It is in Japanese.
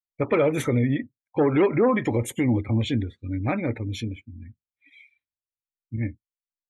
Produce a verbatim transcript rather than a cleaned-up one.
やっぱりあれですかね、いこう、料料理とか作るのが楽しいんですかね。何が楽しいんでしょうね。ね。